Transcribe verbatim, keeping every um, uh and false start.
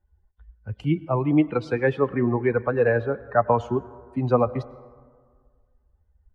Aquí el límit ressegueix el riu Noguera Pallaresa cap al sud fins a la pista